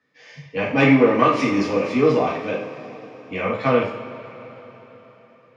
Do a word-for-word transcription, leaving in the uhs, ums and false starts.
You know, maybe we're amongst it is what it feels like, but, you know, kind of